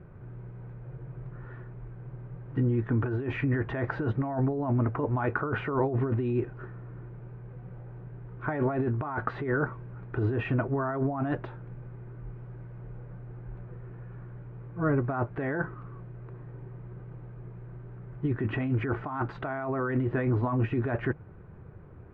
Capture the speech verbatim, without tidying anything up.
Then you can position your text as normal. I'm going to put my cursor over the highlighted box here, position it where I want it, right about there. You could change your font style or anything as long as you got your